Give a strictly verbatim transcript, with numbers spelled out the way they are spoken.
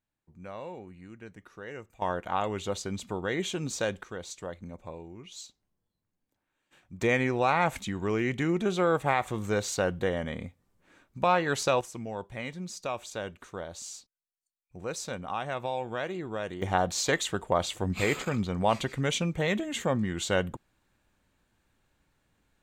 No, you did the creative part. I was just inspiration, said Chris, striking a pose. Danny laughed. You really do deserve half of this, said Danny. Buy yourself some more paint and stuff, said Chris. Listen, I have already ready had six requests from patrons and want to commission paintings from you, said